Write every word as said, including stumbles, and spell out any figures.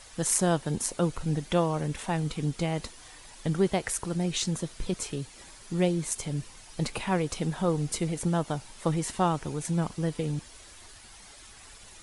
The servants opened the door and found him dead, and with exclamations of pity raised him and carried him home to his mother, for his father was not living.